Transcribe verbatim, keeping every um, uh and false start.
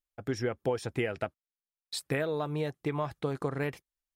pysyä poissa tieltä. Stella mietti, mahtoiko Red